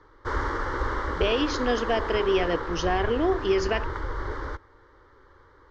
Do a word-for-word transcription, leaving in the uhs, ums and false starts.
Weiss no es va atrevir a deposar-lo i es va